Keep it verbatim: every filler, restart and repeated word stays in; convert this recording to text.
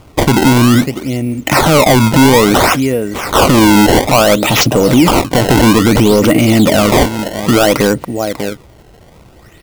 interested in how ideas, ideas are possibilities, both as individuals and as wider, wider